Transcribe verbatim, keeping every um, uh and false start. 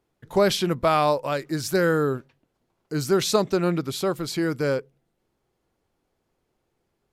A question about like, is there is there something under the surface here that